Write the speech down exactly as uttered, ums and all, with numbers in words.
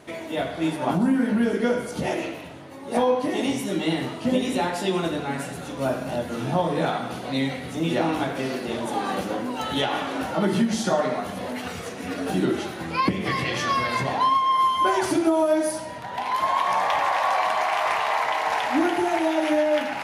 Yeah, please watch. Really, really good. It's Kenny. Yeah, so Kenny. Kenny's the man. Kenny. Kenny's actually one of the nicest people I've ever met. Oh yeah. I mean, he's yeah. one of my favorite dancers ever. Yeah. I'm a huge Starting Line fan. Huge. Big Vacation fan as well. Make some noise!